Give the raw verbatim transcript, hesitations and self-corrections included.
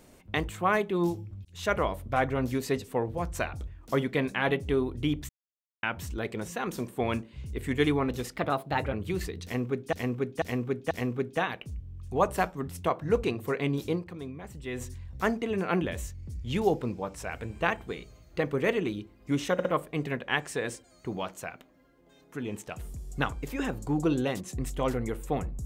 and try to shut off background usage for WhatsApp. Or you can add it to deep apps like in a Samsung phone if you really want to just cut off background usage. And with that, and with that, and with that, and with that, WhatsApp would stop looking for any incoming messages until and unless you open WhatsApp, and that way, temporarily, you shut off internet access to WhatsApp. Brilliant stuff. Now, if you have Google Lens installed on your phone,